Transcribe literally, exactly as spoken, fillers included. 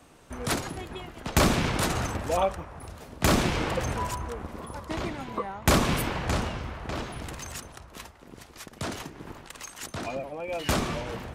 What happened? I'm taking him, yeah. I, I got